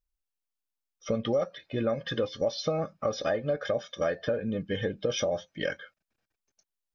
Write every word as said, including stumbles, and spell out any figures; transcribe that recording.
Von dort gelangte das Wasser aus eigener Kraft weiter in den Behälter Schafberg.